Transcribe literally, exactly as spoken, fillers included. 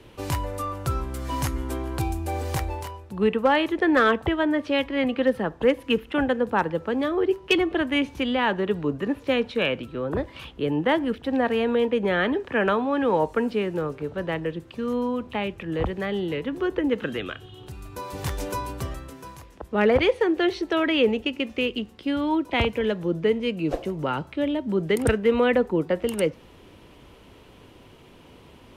ഗുരുവായൂരിന്ന് നാട്ടിൽ വന്ന ചേട്ടൻ എനിക്കൊരു സർപ്രൈസ് ഗിഫ്റ്റ് ഉണ്ടെന്ന് പറഞ്ഞപ്പോൾ ഞാൻ ഒരിക്കലും പ്രതീക്ഷിച്ചില്ല അതൊരു ബുദ്ധൻ സ്റ്റാച്ചു ആയിരിക്കുമെന്ന്. എന്താ ഗിഫ്റ്റ് എന്നറിയാൻ വേണ്ടി ഞാനും പ്രണവമോനും ഓപ്പൺ ചെയ്ത് നോക്കിയപ്പോൾ അതാണ്ട് ഒരു ക്യൂട്ടായിട്ടുള്ളൊരു നല്ലൊരു ബുദ്ധൻ്റെ പ്രതിമ. വളരെ സന്തോഷത്തോടെ എനിക്ക് കിട്ടിയ ഈ ക്യൂട്ടായിട്ടുള്ള ബുദ്ധൻ്റെ ഗിഫ്റ്റ് ബാക്കിയുള്ള ബുദ്ധൻ പ്രതിമയുടെ കൂട്ടത്തിൽ വെച്ച്